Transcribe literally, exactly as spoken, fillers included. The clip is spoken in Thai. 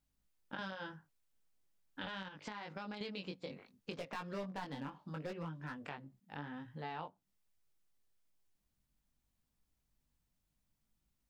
อ่าอ่าใช่ก็ไม่ได้มีกิจกิจกรรมร่วมกันอะเนาะมันก็อยู่ห่างๆกันอ่าแล้ว